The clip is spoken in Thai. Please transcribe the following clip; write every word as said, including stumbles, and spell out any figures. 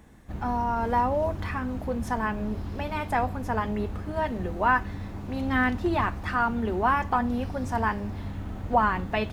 เอ่อแล้วทางคุณสรัญไม่แน่ใจว่าคุณสรัญมีเพื่อนหรือว่ามีงานที่อยากทำหรือว่าตอนนี้คุณสรัญหว่านไป